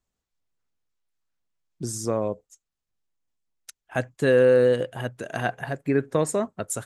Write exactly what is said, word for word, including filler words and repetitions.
بالظبط. هت هت ه- هتجيب الطاسة، هتسخن